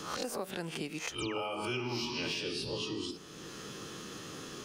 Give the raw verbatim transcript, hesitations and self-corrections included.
Czesław Rynkiewicz. Która wyróżnia się spośród